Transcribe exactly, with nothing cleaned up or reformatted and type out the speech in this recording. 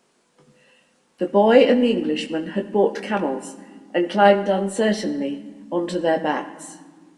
The boy and the Englishman had bought camels and climbed uncertainly onto their backs.